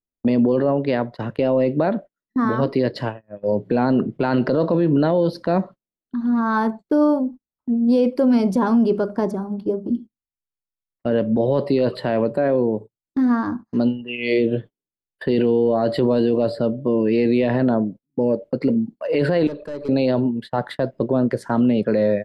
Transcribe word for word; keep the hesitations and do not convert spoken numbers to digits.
मैं बोल रहा हूँ कि आप जाके आओ एक बार। हाँ। बहुत ही अच्छा है वो, प्लान प्लान करो कभी, बनाओ उसका। हाँ तो ये तो मैं जाऊंगी, पक्का जाऊंगी अभी। अरे बहुत ही अच्छा है, पता है वो हाँ। मंदिर, फिर वो आजू बाजू का सब एरिया है ना, बहुत मतलब ऐसा ही लगता है कि नहीं हम साक्षात भगवान के सामने ही खड़े हैं।